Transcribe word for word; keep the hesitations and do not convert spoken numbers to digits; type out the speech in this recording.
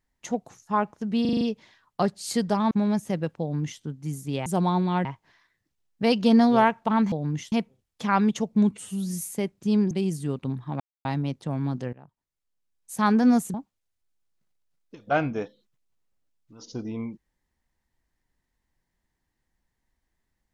çok farklı bir açıdan mama sebep olmuştu diziye zamanlarda. Ve genel olarak ben olmuştum. Hep kendimi çok mutsuz hissettiğimde izliyordum How I Met Your Mother'ı. Sende nasıl? Ben de nasıl diyeyim